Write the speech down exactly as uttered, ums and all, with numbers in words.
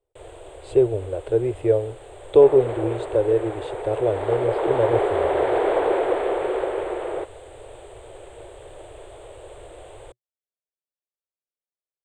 Según la tradición, todo hinduista debe visitarla al menos una vez en la vida.